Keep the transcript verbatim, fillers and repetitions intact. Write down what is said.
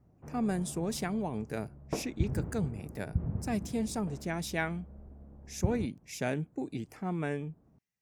他们所向往的是一个更美的在天上的家乡，所以神不以他们